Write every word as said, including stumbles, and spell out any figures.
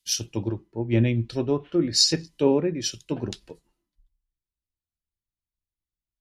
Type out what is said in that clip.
sottogruppo viene introdotto il settore di sottogruppo.